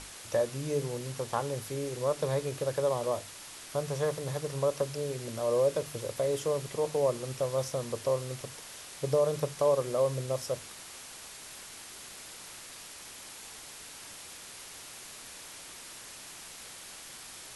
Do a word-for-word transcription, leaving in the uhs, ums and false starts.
تقدير وان انت تتعلم فيه، المرتب هيجي كده كده مع الوقت. فانت شايف ان حتة المرتب دي من اولوياتك في, في اي شغل بتروحه، ولا انت مثلا بتطور ان انت بتدور انت تطور الاول من نفسك؟